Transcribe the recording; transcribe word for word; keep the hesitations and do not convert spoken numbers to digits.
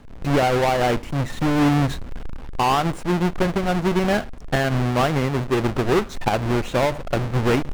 D I Y I T series on three D printing on ZDNet, and my name is David Gewirtz. Have yourself a great